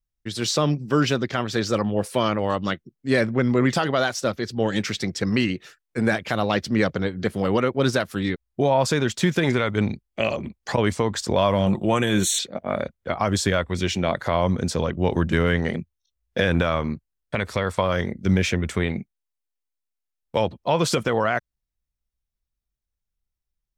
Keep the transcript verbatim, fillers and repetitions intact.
Because there's some version of the conversations that are more fun, or I'm like, yeah, when, when we talk about that stuff, it's more interesting to me, and that kind of lights me up in a different way. What what is that for you? Well, I'll say there's two things that I've been um, probably focused a lot on. One is uh, obviously acquisition dot com, and so like what we're doing, and and um, kind of clarifying the mission between, well, all the stuff that we're